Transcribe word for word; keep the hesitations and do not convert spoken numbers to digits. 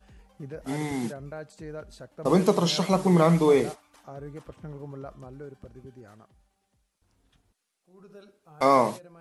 ഇത് രണ്ടാഴ്ച ചെയ്താൽ ശക്തമായ ആരോഗ്യ പ്രശ്നങ്ങൾക്കുമുള്ള നല്ലൊരു പ്രതിവിധിയാണ്. കൂടുതൽ